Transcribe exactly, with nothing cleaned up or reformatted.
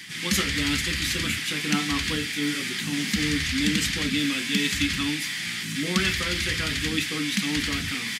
What's up, guys? Thank you so much for checking out my playthrough of the Tone Forge Tremendous plugin by J S C Tones. For more info, check out joey sturgis tones dot com.